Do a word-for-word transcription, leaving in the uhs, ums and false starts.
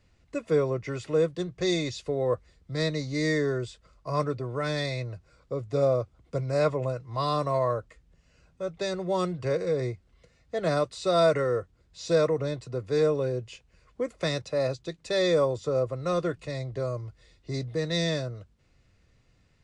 The villagers lived in peace for many years under the reign of the benevolent monarch. But then one day, an outsider settled into the village with fantastic tales of another kingdom he'd been in.